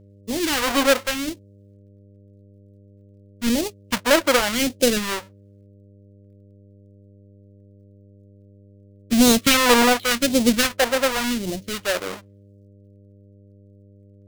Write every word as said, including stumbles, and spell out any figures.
दावे भी करते हैं हमें कपड़े पुराने इतने रहो ये मिलना चाहिए जो डिजर्व करते तो वो नहीं मिला। सही कह रहे हो।